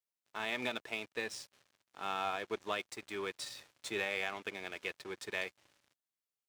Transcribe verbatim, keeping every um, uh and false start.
I am going to paint this. Uh, I would like to do it today. I don't think I'm going to get to it today.